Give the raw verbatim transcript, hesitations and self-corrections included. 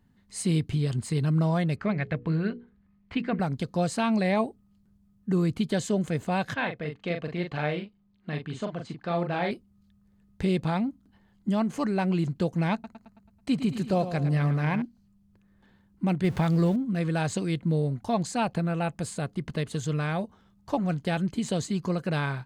เซเพียนเสน้ำน้อยในแขวงอัตตปือที่กำลังจะก่อสร้างแล้วโดยที่จะส่งไฟฟ้าค่ายไปแก่ประเทศไทยในปีสองพันสิบเก้าได้เพพังย้อนฝนลังลินตกหนักที่ติดต่อกันยาวนานมันไปพังลงในเวลา ยี่สิบเอ็ดโมงของสาธารณรัฐประชาธิปไตยประชาชนลาวของวันจันทร์ที่ยี่สิบสี่กรกฎาคม